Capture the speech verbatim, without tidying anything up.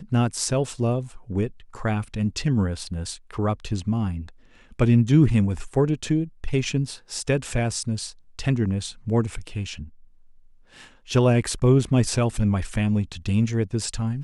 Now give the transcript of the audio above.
not self-love, wit, craft, and timorousness corrupt his mind, but endue him with fortitude, patience, steadfastness, tenderness, mortification. Shall I expose myself and my family to danger at this time?